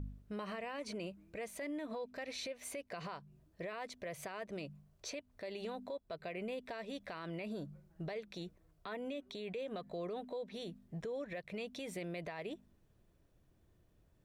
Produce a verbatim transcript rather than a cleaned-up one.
महाराज ने प्रसन्न होकर शिव से कहा, राजप्रसाद में छिपकलियों को पकड़ने का ही काम नहीं, बल्कि अन्य कीड़े मकोड़ों को भी दूर रखने की जिम्मेदारी